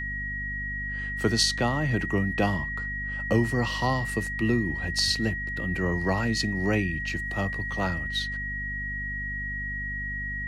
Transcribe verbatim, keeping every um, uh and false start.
For the sky had grown dark, over a half of blue had slipped under a rising rage of purple clouds,